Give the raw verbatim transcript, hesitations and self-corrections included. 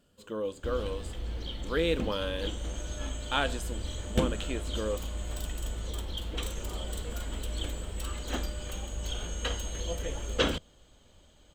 girls, girls. Red wine. I just want to kiss girls. Okay.